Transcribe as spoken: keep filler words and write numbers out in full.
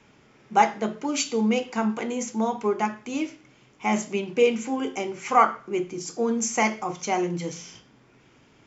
But the push to make companies more productive has been painful and fraught with its own set of challenges.